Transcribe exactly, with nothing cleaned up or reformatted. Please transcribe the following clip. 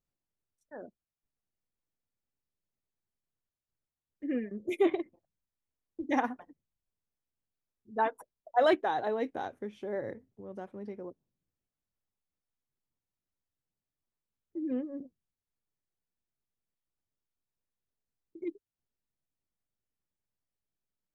Sure. Mhm. Yeah, that's I like that. I like that for sure. We'll definitely take a look. Mhm.